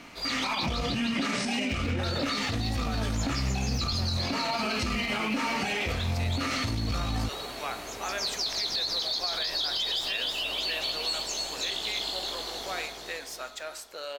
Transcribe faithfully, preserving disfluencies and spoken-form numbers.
Avem și un clip de promovare în acest sens, unde împreună cu colegii vom promova intens această